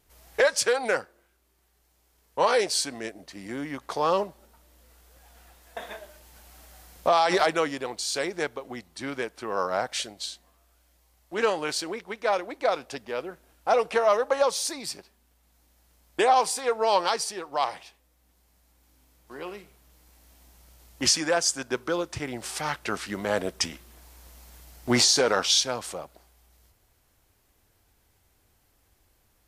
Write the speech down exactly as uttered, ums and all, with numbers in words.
It's in there. Well, I ain't submitting to you, you clown. Uh, I, I know you don't say that, but we do that through our actions. We don't listen. We, we got it. We got it together. I don't care how everybody else sees it. They all see it wrong. I see it right. Really? You see, that's the debilitating factor of humanity. We set ourselves up.